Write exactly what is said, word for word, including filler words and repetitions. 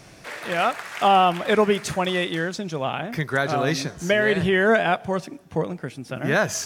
Yeah, um, it'll be twenty-eight years in July. Congratulations. Um, married yeah. here at Portland, Portland Christian Center. Yes.